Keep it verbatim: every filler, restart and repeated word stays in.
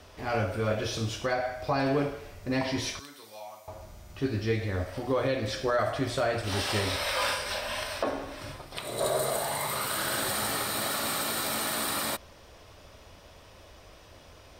out of uh, just some scrap plywood and actually screwed the log to the jig here. We'll go ahead and square off two sides with this jig.